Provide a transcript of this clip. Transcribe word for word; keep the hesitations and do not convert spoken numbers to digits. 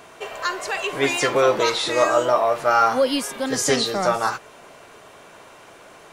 I'm twenty-three. Rita will be. She's got a lot of uh, what you gonna decisions on her.